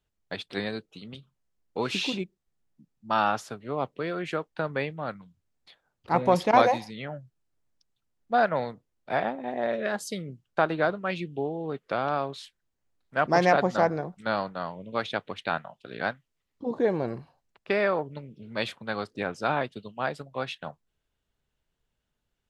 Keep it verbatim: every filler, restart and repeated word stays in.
A estreia do time. Oxi, Ticurica. massa, viu? Apoia o jogo também, mano. Com um Apostar, né? squadzinho. Mano, é assim, tá ligado? Mais de boa e tal. Não é Mas não é apostado, apostado, não. não. Não, não. Eu não gosto de apostar, não, tá ligado? Por quê, mano? Porque eu não mexo com negócio de azar e tudo mais, eu não gosto, não.